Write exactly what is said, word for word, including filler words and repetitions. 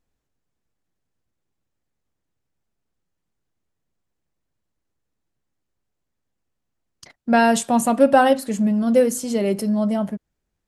Bah, je pense un peu pareil parce que je me demandais aussi, j'allais te demander un peu